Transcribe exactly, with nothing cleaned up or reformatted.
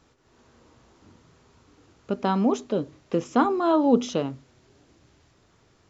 потому что ты самая лучшая